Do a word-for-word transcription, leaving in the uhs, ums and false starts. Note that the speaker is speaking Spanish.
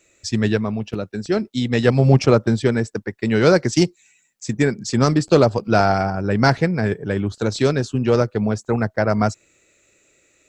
sí me llama mucho la atención. Y me llamó mucho la atención este pequeño Yoda, que sí, si, tienen, si no han visto la, la, la imagen, la ilustración, es un Yoda que muestra una cara más